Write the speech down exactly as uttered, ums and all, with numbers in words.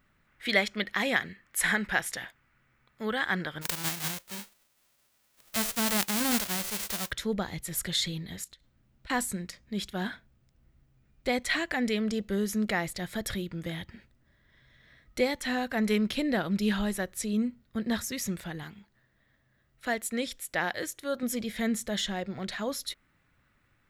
Vielleicht mit Eiern, Zahnpasta oder anderen Gemeinheiten. Es war der einunddreißigste Oktober, als es geschehen ist. Passend, nicht wahr? Der Tag, an dem die bösen Geister vertrieben werden. Der Tag, an dem Kinder um die Häuser ziehen und nach Süßem verlangen. Falls nichts da ist, würden sie die Fensterscheiben und Haustüren